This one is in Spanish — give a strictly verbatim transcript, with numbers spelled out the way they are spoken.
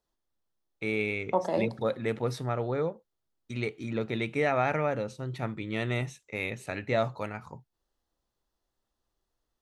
Eh, Ok. le, po- le podés sumar huevo y, le, y lo que le queda bárbaro son champiñones eh, salteados con ajo.